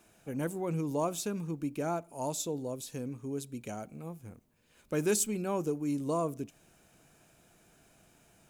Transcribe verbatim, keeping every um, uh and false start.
And everyone who loves him who begot also loves him who is begotten of him. By this we know that we love the